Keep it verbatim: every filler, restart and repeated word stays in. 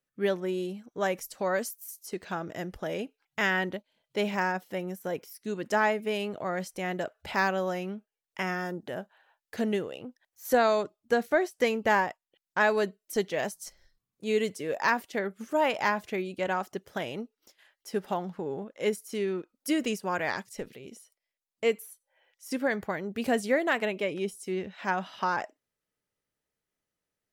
really likes tourists to come and play. And they have things like scuba diving or stand-up paddling and uh, canoeing. So the first thing that I would suggest you to do after, right after you get off the plane to Penghu, is to do these water activities. It's super important because you're not going to get used to how hot